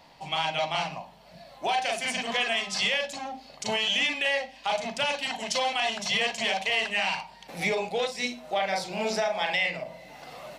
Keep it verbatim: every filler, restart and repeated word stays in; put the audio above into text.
maandamano. Wacha sisi tukae na nchi yetu, tuilinde, hatutaki kuchoma nchi yetu ya Kenya. Viongozi wanazungumza maneno.